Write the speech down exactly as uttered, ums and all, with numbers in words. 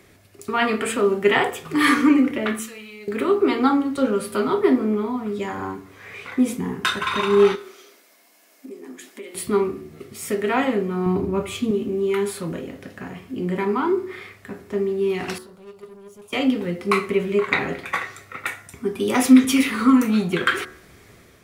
Ваня пошел играть, он играет в свою игру, она у меня тоже установлена, но я не знаю, как-то не, не знаю, может перед сном сыграю, но вообще не, не особо я такая игроман, как-то меня особо игры не затягивают и не привлекают. Вот и я смонтировала видео.